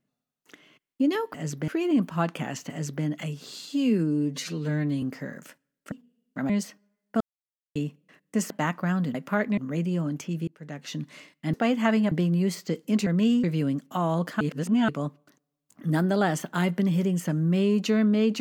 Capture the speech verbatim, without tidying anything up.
You know, as been, creating a podcast has been a huge learning curve. For this background in my partner in radio and T V production, and despite having been used to interviewing all kinds of people, nonetheless, I've been hitting some major, major